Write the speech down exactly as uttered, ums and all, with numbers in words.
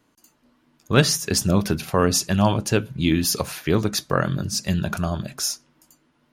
List is noted for his innovative use of field experiments in economics.